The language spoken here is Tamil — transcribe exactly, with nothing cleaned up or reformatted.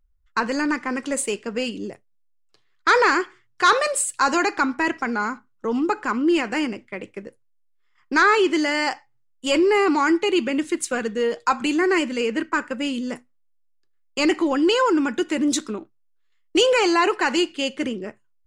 அதெல்லாம் நான் கணக்கில் சேர்க்கவே இல்லை. ஆனால் கமெண்ட்ஸ் அதோட கம்பேர் பண்ணால் ரொம்ப கம்மியாக தான் எனக்கு கிடைக்குது. நான் இதில் என்ன மானிட்டரி பெனிஃபிட்ஸ் வருது அப்படிலாம் நான் இதில் எதிர்பார்க்கவே இல்லை. எனக்கு ஒன்னே ஒன்று மட்டும் தெரிஞ்சுக்கணும். நீங்கள் எல்லாரும் கதையை கேட்குறீங்க,